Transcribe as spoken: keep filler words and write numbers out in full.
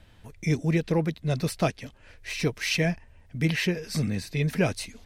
І уряд робить недостатньо, щоб ще більше знизити інфляцію.